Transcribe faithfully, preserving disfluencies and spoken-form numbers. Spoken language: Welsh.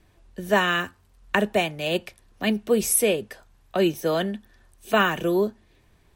dda arbennig, mae'n bwysig oeddwn farw